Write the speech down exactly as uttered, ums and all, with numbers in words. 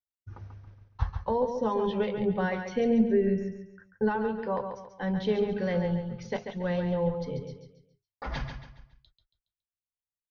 All songs written by Tim Booth, Larry Gott and Jim Glennie, except where noted.